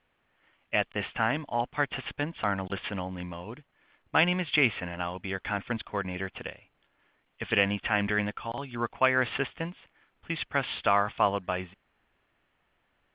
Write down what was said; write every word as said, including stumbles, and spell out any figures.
At this time, all participants are in a listen-only mode. My name is Jason, and I will be your conference coordinator today. If at any time during the call you require assistance, please press star followed by zero.